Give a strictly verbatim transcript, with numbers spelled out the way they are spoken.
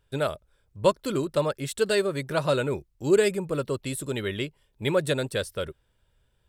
న భక్తులు తమ ఇష్టదైవ విగ్రహాలను ఊరేగింపులతో తీసుకుని వెళ్లి నిమజ్జనం చేస్తారు.